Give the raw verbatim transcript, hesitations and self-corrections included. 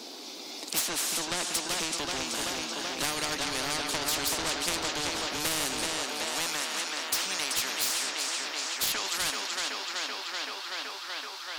He says, select capable men. And I would argue in our culture, select capable men, women, teenagers, children.